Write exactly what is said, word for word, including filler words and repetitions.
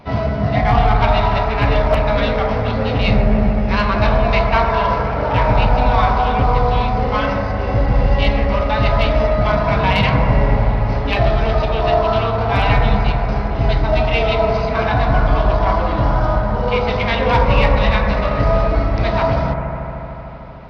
Se acaba de bajar del escenario de cuarenta noventa punto diez. Nada, mandar un besazo grandísimo a todos los que sois fans en el portal de Facebook Fans Tras la Era y a todos los chicos del Fotolog La Era Music. Un besazo increíble y muchísimas gracias por todo vuestro apoyo, que es el que me ayuda a seguir hasta adelante.